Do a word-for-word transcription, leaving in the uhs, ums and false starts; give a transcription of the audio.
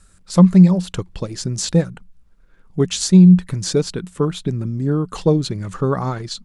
Something else took place instead, which seemed to consist at first in the mere closing of her eyes.